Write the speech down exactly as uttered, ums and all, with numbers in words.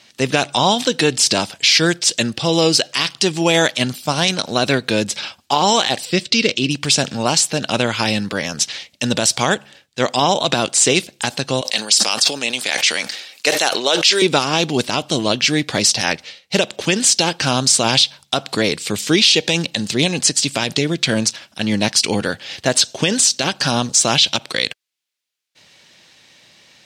They've got all the good stuff, shirts and polos, activewear, and fine leather goods, all at fifty to eighty percent less than other high-end brands. And the best part? They're all about safe, ethical, and responsible manufacturing. Get that luxury vibe without the luxury price tag. Hit up quince.com slash upgrade for free shipping and three sixty-five day returns on your next order. That's quince.com slash upgrade.